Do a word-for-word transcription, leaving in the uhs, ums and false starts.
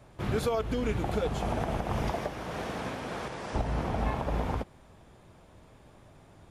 This our duty to cut you.